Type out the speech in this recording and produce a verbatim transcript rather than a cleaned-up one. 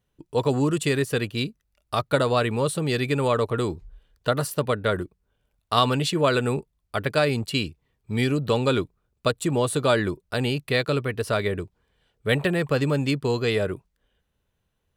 ఒక ఊరు చేరేసరికి అక్కడ వారి మోసం ఎరిగిన వాడొకడు తటస్థపడ్డాడు ఆ మనిషి వాళ్లను అటకాయించి మీరు దొంగలు పచ్చి మోసగాళ్ళు అని కేకలు పెట్టసాగాడు వెంటనే పదిమంది పోగయ్యారు.